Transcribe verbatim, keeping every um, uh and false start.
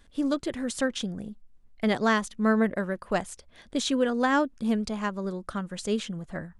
He looked at her searchingly, and at last murmured a request that she would allow him to have a little conversation with her.